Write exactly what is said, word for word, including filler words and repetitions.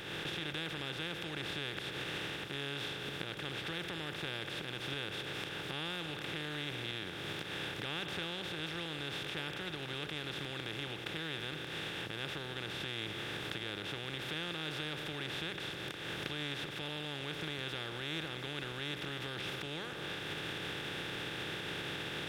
to see today from Isaiah forty-six is, uh, comes straight from our text, and it's this: I will carry you. God tells Israel in this chapter that we'll be looking at this morning that he will carry them, and that's what we're going to see together. So when you found Isaiah forty-six, please follow along with me as I read. I'm going to read through verse four.